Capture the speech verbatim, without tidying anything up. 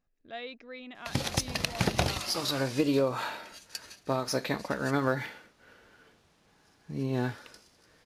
Lay green at B one. Some sort of video box, I can't quite remember. The, uh,